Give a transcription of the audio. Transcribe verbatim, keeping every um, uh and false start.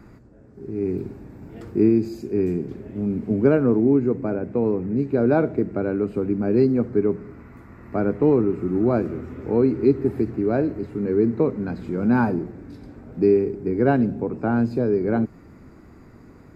eh, es eh, un, un gran orgullo para todos, ni que hablar que para los olimareños, pero para todos los uruguayos. Hoy este festival es un evento nacional de, de gran importancia, de gran